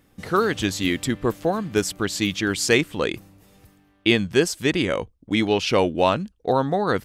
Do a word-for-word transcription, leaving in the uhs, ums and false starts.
encourages you to perform this procedure safely. In this video, we will show one or more of